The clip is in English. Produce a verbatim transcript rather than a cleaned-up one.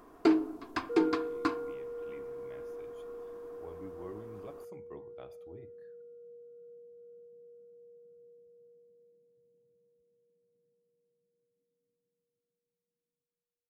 message when we were in Luxembourg last week.